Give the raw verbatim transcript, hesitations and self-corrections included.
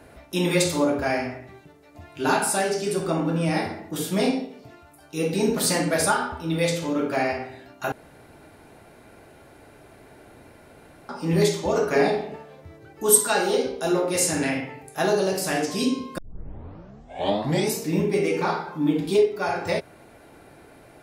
Invest हो रखा है। लार्ज साइज की जो कंपनी है उसमें अठारह परसेंट पैसा इन्वेस्ट हो रखा है। इन्वेस्ट हो रखा है उसका ये एलोकेशन है अलग अलग साइज की। मैं स्क्रीन पे देखा मिड कैप का अर्थ है